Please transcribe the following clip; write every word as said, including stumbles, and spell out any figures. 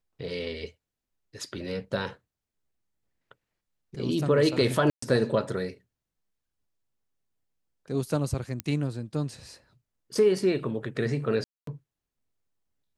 eh, Spinetta. ¿Te Y gustan por los ahí argen- Caifán está en el cuatro. eh. ¿Te gustan los argentinos entonces? Sí, sí, como que crecí con eso.